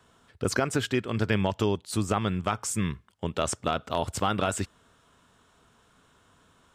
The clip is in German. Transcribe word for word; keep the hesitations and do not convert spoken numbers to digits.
Das Ganze steht unter dem Motto Zusammenwachsen und das bleibt auch zweiunddreißig